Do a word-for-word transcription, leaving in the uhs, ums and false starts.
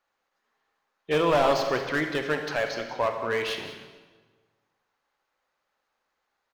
It allows for three different types of cooperation.